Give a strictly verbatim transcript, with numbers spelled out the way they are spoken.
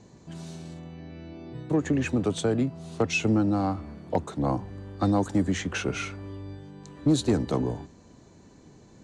Wróciliśmy do celi, patrzymy na okno, a na oknie wisi krzyż. Nie zdjęto go.